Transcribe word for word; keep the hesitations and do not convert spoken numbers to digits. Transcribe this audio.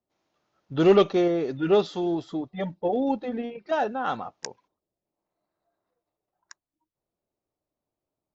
Duró lo que duró su, su tiempo útil y claro, nada más, po.